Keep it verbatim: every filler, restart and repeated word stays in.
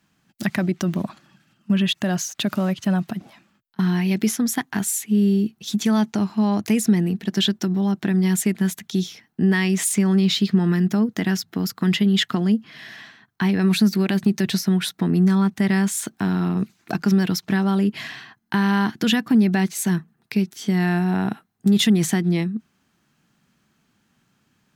Aká by to bola? Môžeš teraz čokoľvek ťa napadne. A ja by som sa asi chytila toho, tej zmeny, pretože to bola pre mňa asi jedna z takých najsilnejších momentov teraz po skončení školy. A iba možno zdôrazniť to, čo som už spomínala teraz, ako sme rozprávali. A to, že ako nebáť sa, keď niečo nesadne.